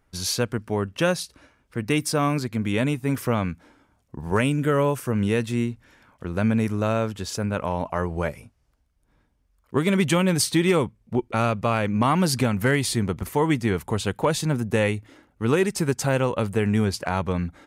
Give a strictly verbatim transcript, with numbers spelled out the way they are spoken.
There's a separate board just for date songs. It can be anything from Rain Girl from Yeji or Lemonade Love. Just send that all our way. We're going to be joined in the studio uh, by Mama's Gun very soon. But before we do, of course, our question of the day related to the title of their newest album,